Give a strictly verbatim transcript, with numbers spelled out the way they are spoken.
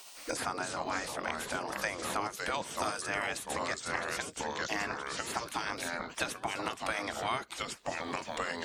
the sun is away from external things, so I've built those areas to get action, and sometimes just by not being at work, just by not being